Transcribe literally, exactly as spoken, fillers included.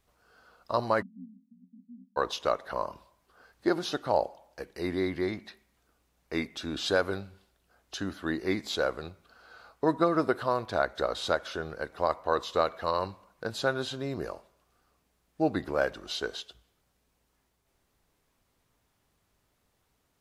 I'm Mike Arts dot com. Give us a call at eight eight eight, eight two seven, two three eight seven or go to the Contact Us section at clock parts dot com and send us an email. We'll be glad to assist.